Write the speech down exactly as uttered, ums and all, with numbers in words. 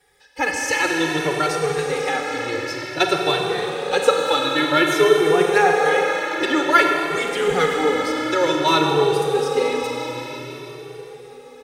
Kind of saddle them with a wrestler that they have for years. That's a fun game. That's something fun to do, right, Sword? We like that, right? And you're right, we do have rules. There are a lot of rules to this game.